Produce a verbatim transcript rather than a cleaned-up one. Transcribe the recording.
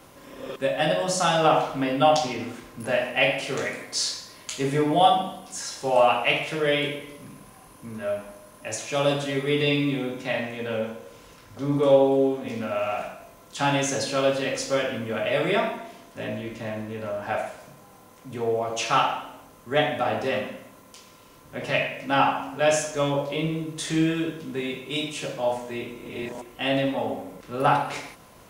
The animal sign log may not be that accurate. If you want for accurate, you know, astrology reading, you can, you know, Google, you know, Chinese astrology expert in your area. Then you can, you know, have your chart read by them. Okay, now let's go into the each of the animal luck.